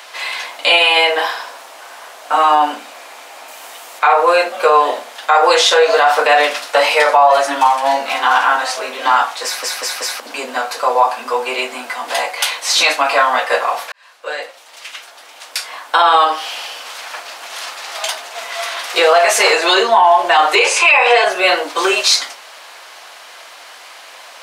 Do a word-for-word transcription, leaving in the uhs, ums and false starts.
And um, I would go, I would show you, but I forgot it. The hairball is in my room, and I honestly do not just f f f getting up to go walk and go get it, then come back. It's a chance my camera might cut off. But um, yeah, like I said, it's really long. Now this hair has been bleached